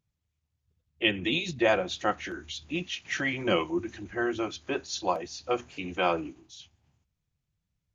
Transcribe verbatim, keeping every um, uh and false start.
In these data structures, each tree node compares a bit slice of key values.